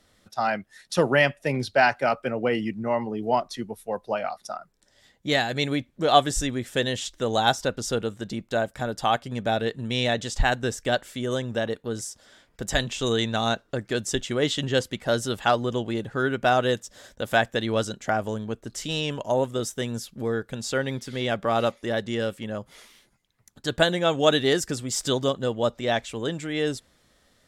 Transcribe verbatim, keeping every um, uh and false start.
time to ramp things back up in a way you'd normally want to before playoff time. Yeah, I mean, we obviously we finished the last episode of the deep dive kind of talking about it, and me, I just had this gut feeling that it was potentially not a good situation just because of how little we had heard about it, the fact that he wasn't traveling with the team, all of those things were concerning to me. I brought up the idea of, you know, depending on what it is, because we still don't know what the actual injury is,